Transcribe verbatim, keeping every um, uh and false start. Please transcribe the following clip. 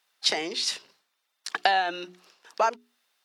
changed. Um, but I'm